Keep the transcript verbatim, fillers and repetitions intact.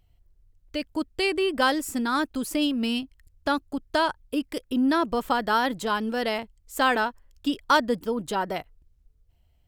ते कुत्ते दी गल्ल सनांऽ तुसें ई में तां कुत्ता इक इन्ना बफादार जानवर ऐ साढ़ा कि हद्द तों जादै।